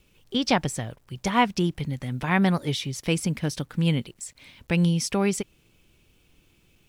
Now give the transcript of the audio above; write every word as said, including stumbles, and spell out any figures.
Each episode, we dive deep into the environmental issues facing coastal communities, bringing you stories